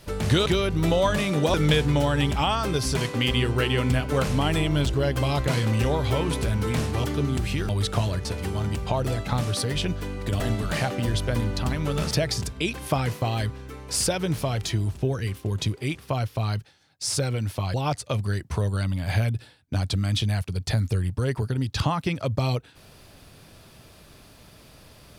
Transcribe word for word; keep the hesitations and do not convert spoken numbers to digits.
Good, good morning. Welcome to Mid-Morning on the Civic Media Radio Network. My name is Greg Bach. I am your host, and we welcome you here. Always call us if you want to be part of that conversation. You can, and we're happy you're spending time with us. Text it's eight five five, seven five two, four eight four two, eight five five, seven five. Lots of great programming ahead, not to mention after the ten thirty break, we're going to be talking about